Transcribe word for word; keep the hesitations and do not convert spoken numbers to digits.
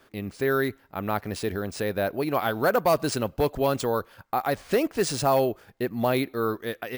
in theory. I'm not going to sit here and say that, well, you know, I read about this in a book once, or I think this is how it might, or it,